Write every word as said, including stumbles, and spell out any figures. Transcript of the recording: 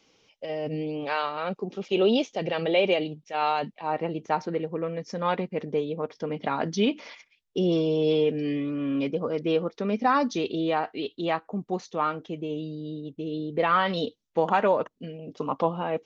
Ehm, ha anche un profilo Instagram, lei realizza ha realizzato delle colonne sonore per dei cortometraggi, ehm, dei dei cortometraggi e ha e e ha composto anche dei dei brani poca ro mhmm, insomma poca